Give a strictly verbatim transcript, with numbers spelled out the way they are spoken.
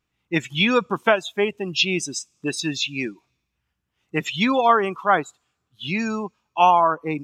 If you have professed faith in Jesus, this is you. If you are in Christ, you are a